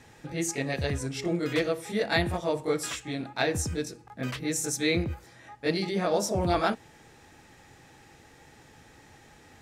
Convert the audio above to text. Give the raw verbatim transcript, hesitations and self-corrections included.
M Ps generell sind Sturmgewehre viel einfacher auf Gold zu spielen als mit M Ps. Deswegen, wenn ihr die Herausforderung am Anfang